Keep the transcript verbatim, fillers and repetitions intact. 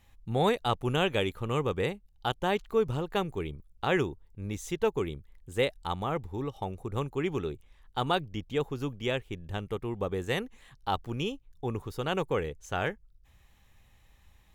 মই আপোনাৰ গাড়ীখনৰ বাবে আটাইতকৈ ভাল কাম কৰিম আৰু নিশ্চিত কৰিম যে আমাৰ ভুল সংশোধন কৰিবলৈ আমাক দ্বিতীয় সুযোগ দিয়াৰ সিদ্ধান্তটোৰ বাবে যেন আপুনি অনুশোচনা নকৰে, ছাৰ!